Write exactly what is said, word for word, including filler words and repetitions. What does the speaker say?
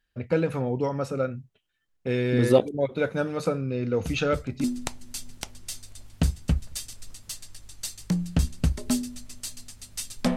نتكلم في موضوع مثلا، آه، زي بالظبط. ما قلت لك نعمل مثلا لو في شباب كتير.